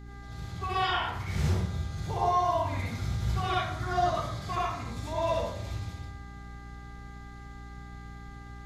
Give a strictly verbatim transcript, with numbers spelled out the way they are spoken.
Fuck! Holy fuck, girl, fucking cool!